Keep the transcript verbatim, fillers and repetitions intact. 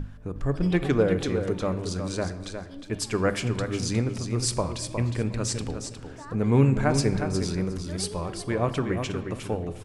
The perpendicularity of the dawn was exact, its direction to the zenith of the spot incontestable, and the moon passing through the zenith of the spot, we ought to reach it at the full.